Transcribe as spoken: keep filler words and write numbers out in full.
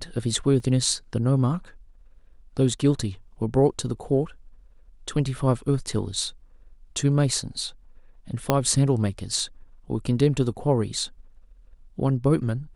of His Worthiness the Nomarch. Those guilty were brought to the court, twenty-five earth-tillers, two masons, and five sandal makers were condemned to the quarries. One boatman